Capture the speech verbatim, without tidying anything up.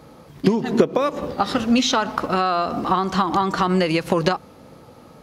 Դուք կպավ։ Ախր մի շարք անգամներ, երբ որ դա